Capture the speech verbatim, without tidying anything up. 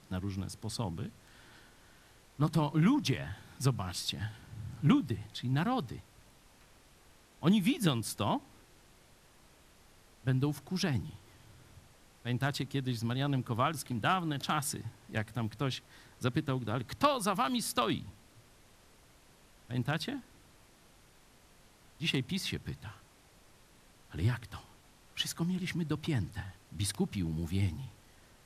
na różne sposoby, no to ludzie, zobaczcie, ludy, czyli narody, oni widząc to, będą wkurzeni. Pamiętacie kiedyś z Marianem Kowalskim, dawne czasy, jak tam ktoś zapytał, ale kto za wami stoi? Pamiętacie? Dzisiaj PiS się pyta, ale jak to? Wszystko mieliśmy dopięte, biskupi umówieni,